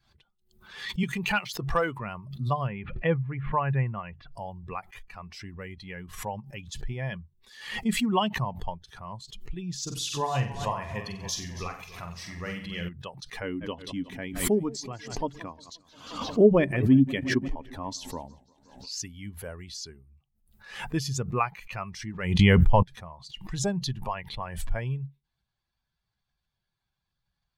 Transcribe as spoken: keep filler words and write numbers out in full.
You can catch the programme live every Friday night on Black Country Radio from eight p m. If you like our podcast, please subscribe by heading to blackcountryradio.co.uk forward slash podcast or wherever you get your podcasts from. See you very soon. This is a Black Country Radio podcast presented by Clive Payne